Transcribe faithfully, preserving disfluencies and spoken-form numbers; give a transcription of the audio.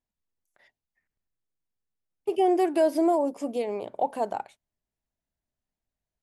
Bir gündür gözüme uyku girmiyor. O kadar.